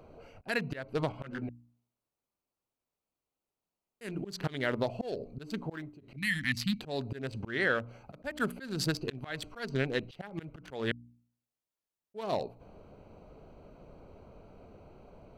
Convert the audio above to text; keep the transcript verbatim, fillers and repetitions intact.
at a depth of one hundred and was coming out of the hole. This according to Kinnear, as he told Dennis Briere, a petrophysicist and vice president at Chapman Petroleum. twelve.